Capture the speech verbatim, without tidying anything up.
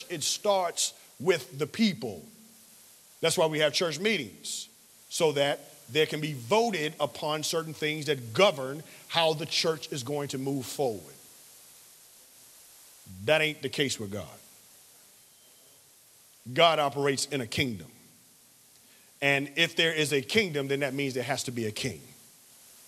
it starts with the people. That's why we have church meetings, so that there can be voted upon certain things that govern how the church is going to move forward. That ain't the case with God. God operates in a kingdom. And if there is a kingdom, then that means there has to be a king.